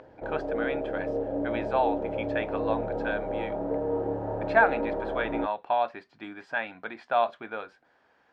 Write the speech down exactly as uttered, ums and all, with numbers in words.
and customer interests are resolved if you take a longer term view. The challenge is persuading all parties to do the same, but it starts with us.